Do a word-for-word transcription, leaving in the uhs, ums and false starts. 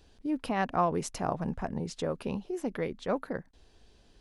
You can't always tell when Putney's joking. He's a great joker.